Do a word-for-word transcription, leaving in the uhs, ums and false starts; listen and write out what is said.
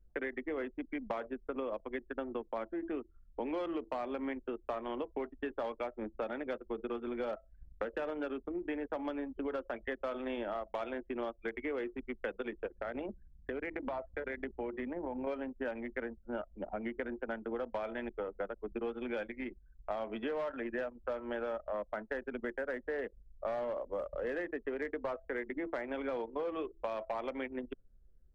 రెడ్డికి వైసీపీ బాధ్యతలు అప్పగించడంతో పాటు ఇటు ఒంగోలు పార్లమెంటు స్థానంలో పోటీ చేసే అవకాశం ఇస్తారని గత కొద్ది రోజులుగా ప్రచారం జరుగుతుంది. దీనికి సంబంధించి కూడా సంకేతాలని ఆ బాలినేని శ్రీనివాస్ రెడ్డికి వైసీపీ పెద్దలు ఇచ్చారు. కానీ చెవిరెడ్డి భాస్కర్ రెడ్డి పోటీని ఒంగోలు నుంచి అంగీకరించిన అంగీకరించినట్టు కూడా బాలినేని గత కొద్ది రోజులుగా అలిగి ఆ విజయవాడలో ఇదే అంశం మీద పంచాయతీలు పెట్టారు. అయితే ఆ ఏదైతే చెవిరెడ్డి భాస్కర్ రెడ్డికి ఫైనల్ గా ఒంగోలు పార్లమెంట్ నుంచి